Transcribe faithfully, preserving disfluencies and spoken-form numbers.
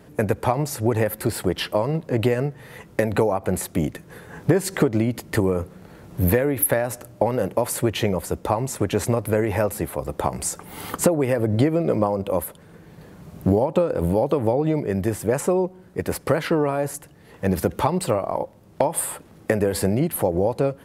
and the pumps would have to switch on again and go up in speed. This could lead to a very fast on and off switching of the pumps, which is not very healthy for the pumps. So we have a given amount of water, a water volume in this vessel, it is pressurized, and if the pumps are off and there's a need for water,